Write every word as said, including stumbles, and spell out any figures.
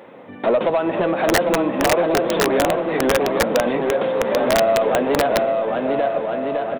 هلا طبعا احنا محلاتنا معروفة في سوريا في الولايات السودانية، وعندنا وعندنا وعندنا